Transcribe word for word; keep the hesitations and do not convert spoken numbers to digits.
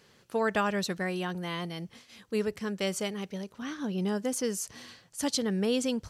four daughters were very young then, and we would come visit, and I'd be like, wow, you know, this is such an amazing